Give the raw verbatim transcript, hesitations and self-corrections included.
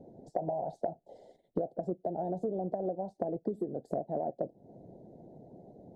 maassa, jotka sitten aina silloin tällöin vastaili kysymykseen, että he laittoivat